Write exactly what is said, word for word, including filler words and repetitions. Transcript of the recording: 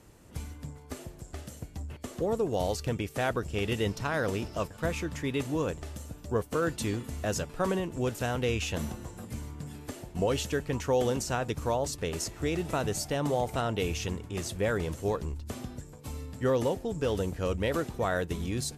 Or the walls can be fabricated entirely of pressure-treated wood, referred to as a permanent wood foundation. Moisture control inside the crawl space created by the stem wall foundation is very important. Your local building code may require the use